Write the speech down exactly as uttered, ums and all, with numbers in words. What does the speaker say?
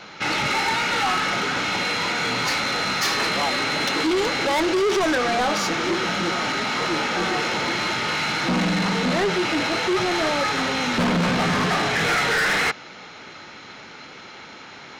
Land these on the rails. And you can put these on the rails.